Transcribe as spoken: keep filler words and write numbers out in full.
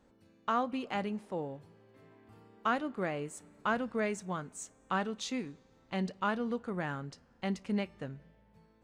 I'll be adding four. Idle graze, idle graze once, idle chew, and idle look around, and connect them.